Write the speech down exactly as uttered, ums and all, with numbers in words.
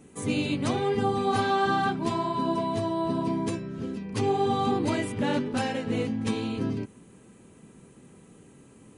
Si no lo hago, ¿cómo escapar de ti?